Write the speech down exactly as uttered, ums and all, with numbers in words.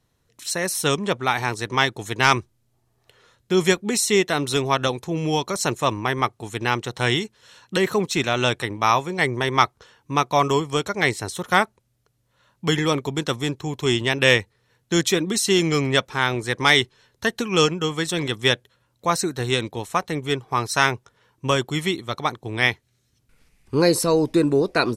sẽ sớm nhập lại hàng dệt may của Việt Nam. Từ việc Big C tạm dừng hoạt động thu mua các sản phẩm may mặc của Việt Nam cho thấy, đây không chỉ là lời cảnh báo với ngành may mặc mà còn đối với các ngành sản xuất khác. Bình luận của biên tập viên Thu Thùy nhan đề: từ chuyện Big C ngừng nhập hàng dệt may, thách thức lớn đối với doanh nghiệp Việt, qua sự thể hiện của phát thanh viên Hoàng Sang. Mời quý vị và các bạn cùng nghe. Ngay sau tuyên bố tạm